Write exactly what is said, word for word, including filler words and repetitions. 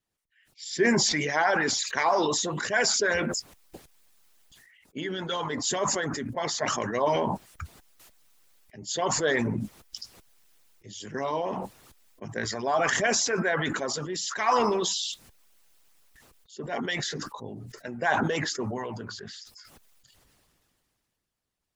since he had his scholars of Chesed, even though Mitzofen Tipasach Ra, and Zofen is Ra, but there's a lot of Chesed there because of his scholarless. So that makes it cold, and that makes the world exist.